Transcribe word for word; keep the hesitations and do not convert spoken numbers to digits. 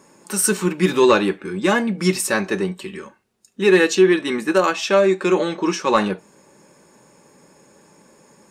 sıfır bir dolar yapıyor. Yani bir sente denk geliyor. Liraya çevirdiğimizde de aşağı yukarı on kuruş falan yapıyor.